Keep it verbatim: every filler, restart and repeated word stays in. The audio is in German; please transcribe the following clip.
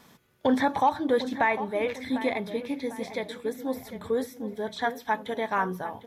Unterbrochen durch die beiden Weltkriege entwickelte sich der Tourismus zum größten Wirtschaftsfaktor der Ramsau.